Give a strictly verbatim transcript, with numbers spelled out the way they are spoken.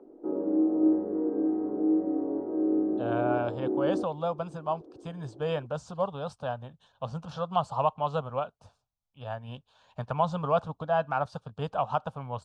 آه هي كويسه والله، وبنزل معاهم كتير نسبيا، بس برضه يا اسطى يعني اصل انت مش هتقعد مع صحابك معظم الوقت يعني. انت معظم الوقت بتكون قاعد مع نفسك في البيت او حتى في المواصلات.